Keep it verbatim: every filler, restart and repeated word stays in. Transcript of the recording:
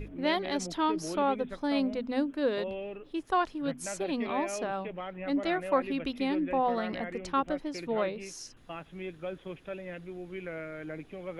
Then, as Tom saw the playing did no good, he thought he would sing also, and therefore he began bawling at the top of his voice.